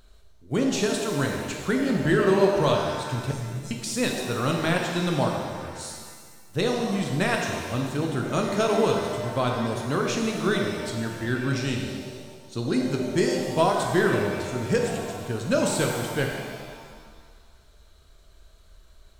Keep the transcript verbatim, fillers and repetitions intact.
Winchester Ranch Premium Beard Oil products contain unique scents that are unmatched in the marketplace. They only use natural, unfiltered, uncut oils to provide the most nourishing ingredients in your beard regime. So leave the big box beard oils for the hipsters, because no self-respecting